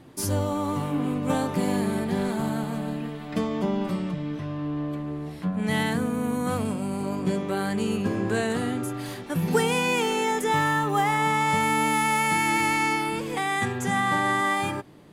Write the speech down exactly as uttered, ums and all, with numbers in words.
So broken heart. Now all the bonny birds have wheeled away, and I